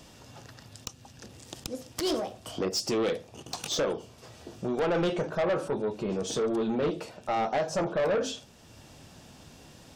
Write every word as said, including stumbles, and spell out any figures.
Let's do it. Let's do it. So, we want to make a colorful volcano, so we'll make, uh, add some colors.